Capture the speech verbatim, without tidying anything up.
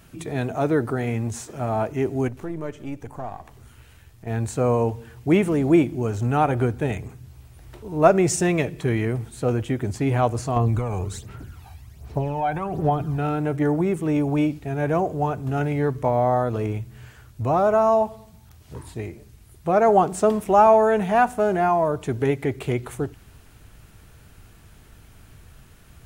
and other grains, uh, it would pretty much eat the crop. And so weevily wheat was not a good thing. Let me sing it to you so that you can see how the song goes. Oh, I don't want none of your weevily wheat, and I don't want none of your barley, but I'll, let's see, but I want some flour in half an hour to bake a cake for